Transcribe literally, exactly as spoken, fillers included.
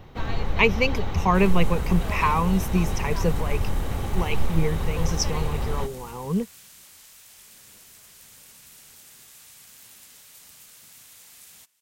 I think part of like what compounds these types of like like weird things is feeling like you're alone.